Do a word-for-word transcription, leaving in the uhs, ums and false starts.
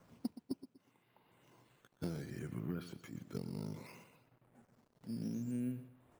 Oh, yeah, but rest in peace, though, man. Mm-hmm.